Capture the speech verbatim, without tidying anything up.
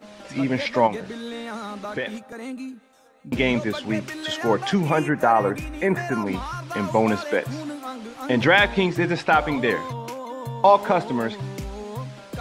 It's even stronger. Bet game this week to score two hundred dollars instantly in bonus bets. And DraftKings isn't stopping there. All customers